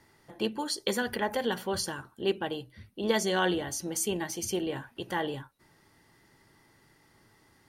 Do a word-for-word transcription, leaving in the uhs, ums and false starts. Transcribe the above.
El tipus és el cràter La Fossa, Lipari, Illes Eòlies, Messina, Sicília, Itàlia.